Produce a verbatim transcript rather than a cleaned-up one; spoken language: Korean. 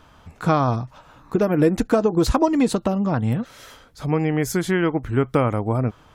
카, 그다음에 렌트카도 그 사모님이 썼다는 거 아니에요? 사모님이 쓰시려고 빌렸다라고 하는.